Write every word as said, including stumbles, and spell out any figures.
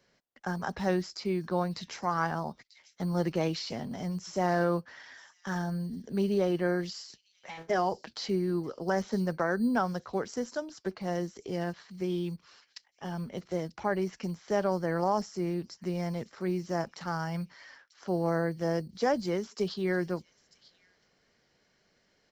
um, opposed to going to trial and litigation. And so um, mediators help to lessen the burden on the court systems, because if the um, if the parties can settle their lawsuit, then it frees up time for the judges to hear the